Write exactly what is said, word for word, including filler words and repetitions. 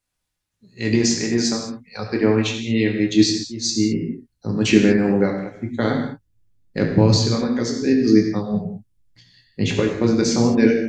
Eles, eles anteriormente me, me disse que se eu não tiver nenhum lugar para ficar, eu posso ir lá na casa deles. Então, a gente pode fazer dessa maneira.